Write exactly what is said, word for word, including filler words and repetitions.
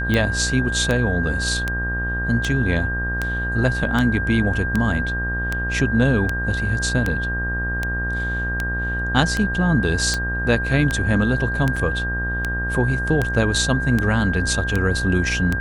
Yes, he would say all this, and Julia, let her anger be what it might, should know that he had said it. As he planned this, there came to him a little comfort, for he thought there was something grand in such a resolution,